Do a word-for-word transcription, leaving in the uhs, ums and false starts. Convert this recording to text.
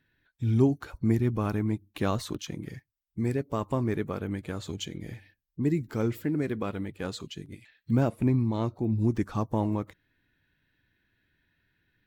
लोग मेरे बारे में क्या सोचेंगे? मेरे पापा मेरे बारे में क्या सोचेंगे? मेरी गर्लफ्रेंड मेरे बारे में क्या सोचेगी? मैं अपनी माँ को मुंह दिखा पाऊंगा